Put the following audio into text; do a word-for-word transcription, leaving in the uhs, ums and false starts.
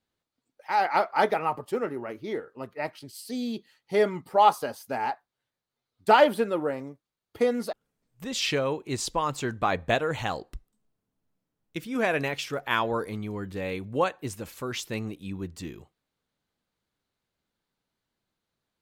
I, I, I got an opportunity right here. Like, actually see him process that, dives in the ring, pins. This show is sponsored by BetterHelp. If you had an extra hour in your day, what is the first thing that you would do?